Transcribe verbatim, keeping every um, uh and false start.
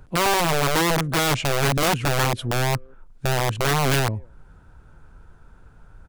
Only in the land of Goshen where the Israelites were, there was no hill.